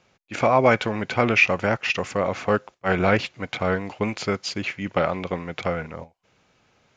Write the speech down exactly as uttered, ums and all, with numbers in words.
Die Verarbeitung metallischer Werkstoffe erfolgt bei Leichtmetallen grundsätzlich wie bei anderen Metallen auch.